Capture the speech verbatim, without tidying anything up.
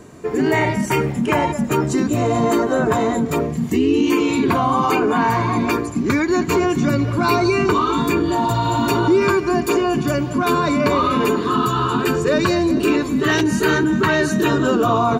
Let's get together and feel alright. Hear the children crying, one love. Hear the children crying, one heart. Saying give thanks and praise to the Lord.